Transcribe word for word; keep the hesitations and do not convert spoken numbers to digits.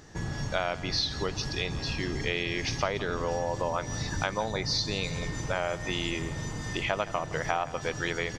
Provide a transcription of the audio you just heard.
uh, be switched into a fighter role, although I'm I'm only seeing uh, the the helicopter half of it really.